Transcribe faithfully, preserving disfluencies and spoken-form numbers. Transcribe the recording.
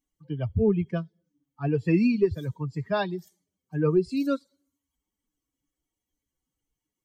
de la pública, a los ediles, a los concejales, a los vecinos,